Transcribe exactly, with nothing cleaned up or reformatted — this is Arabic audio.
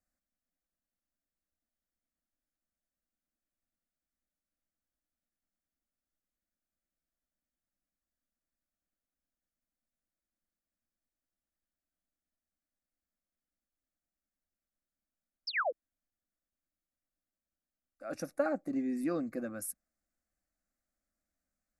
شفتها على التلفزيون كده بس.